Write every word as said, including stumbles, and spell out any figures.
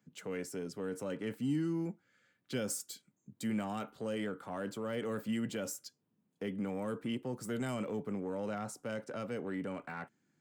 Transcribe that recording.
choices where it's like, if you just do not play your cards right, or if you just ignore people, because there's now an open world aspect of it where you don't act